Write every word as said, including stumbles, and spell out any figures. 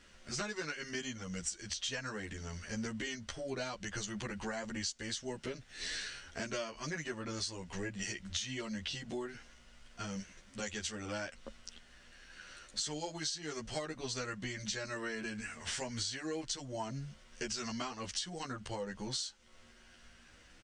It's not even emitting them, it's it's generating them, and they're being pulled out because we put a gravity space warp in. And uh, I'm going to get rid of this little grid. You hit G on your keyboard, um, that gets rid of that. So what we see are the particles that are being generated from zero to one. It's an amount of two hundred particles.